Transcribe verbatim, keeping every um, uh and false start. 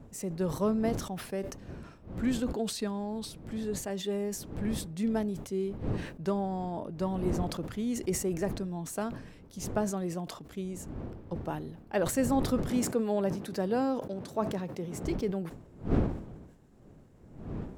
c'est de remettre en fait plus de conscience, plus de sagesse, plus d'humanité dans, dans les entreprises. Et c'est exactement ça qui se passe dans les entreprises Opale. Alors ces entreprises, comme on l'a dit tout à l'heure, ont trois caractéristiques. Et donc